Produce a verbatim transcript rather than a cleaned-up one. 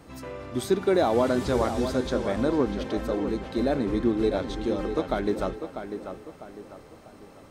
दुसरीकडे आव्हाडांच्या वाढदिवसाच्या बॅनरवर निष्ठेचा उल्लेख केल्याने वेगवेगळे राजकीय अर्थ काढले जातात काढले जातात काढले जातात